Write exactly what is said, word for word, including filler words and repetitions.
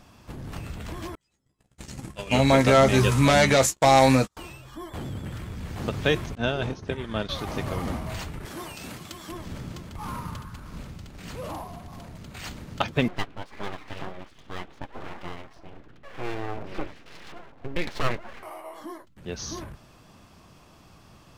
Oh my god, he's mega spawned. But Fate, uh, he still managed to take over. I think big fun. Yes.